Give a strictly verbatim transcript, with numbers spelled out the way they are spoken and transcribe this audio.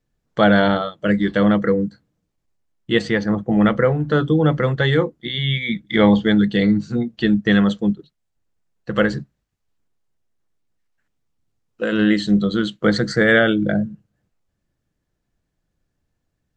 para, para que yo te haga una pregunta. Y así hacemos como una pregunta tú, una pregunta yo, y, y vamos viendo quién, quién tiene más puntos. ¿Te parece? Dale, listo. Entonces puedes acceder al, al-